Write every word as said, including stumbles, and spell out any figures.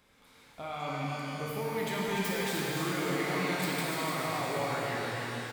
Um, before we jump into actually brewing, we want to actually turn on our hot water here.